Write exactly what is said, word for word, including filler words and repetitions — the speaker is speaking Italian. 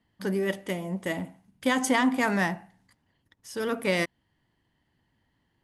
molto divertente. Piace anche a me, solo che